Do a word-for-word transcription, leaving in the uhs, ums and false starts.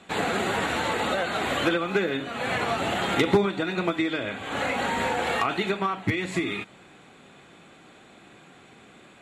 இதுல வந்து எப்பவுமே ஜனங்க மத்தியில அதிகமா பேசி